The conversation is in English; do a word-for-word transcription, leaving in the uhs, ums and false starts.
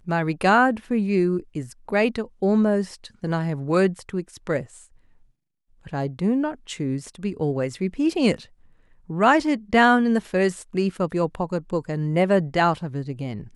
My regard for you is greater almost than I have words to express, but I do not choose to be always repeating it. Write it down in the first leaf of your pocket-book and never doubt of it again.